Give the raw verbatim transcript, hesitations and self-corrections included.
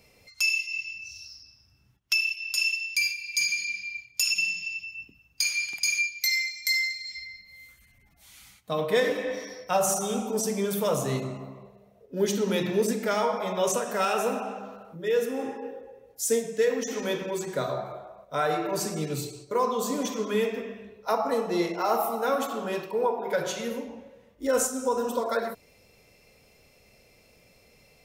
Tá ok? Assim conseguimos fazer um instrumento musical em nossa casa, mesmo sem ter um instrumento musical. Aí conseguimos produzir um instrumento, aprender a afinar o instrumento com o aplicativo e assim podemos tocar de